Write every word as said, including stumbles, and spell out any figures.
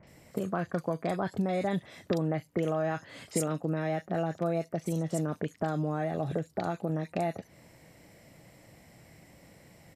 vaikka kokevat meidän tunnetiloja silloin, kun me ajatellaan, että voi, että siinä se napittaa mua ja lohduttaa, kun näkee, että